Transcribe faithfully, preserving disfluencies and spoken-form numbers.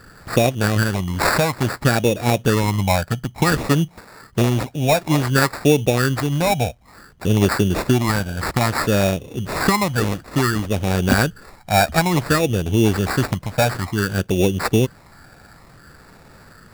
So I've now had a new Surface tablet out there on the market. The question is, what is next for Barnes and Noble? And with in the studio to discuss uh, some of the theories behind that, uh, Emily Feldman, who is an assistant professor here at the Wharton School.